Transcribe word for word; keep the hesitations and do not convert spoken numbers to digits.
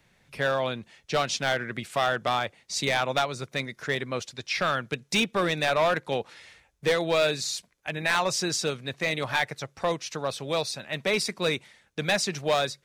Carroll and John Schneider to be fired by Seattle. That was the thing that created most of the churn. But deeper in that article, there was an analysis of Nathaniel Hackett's approach to Russell Wilson. And basically, the message was,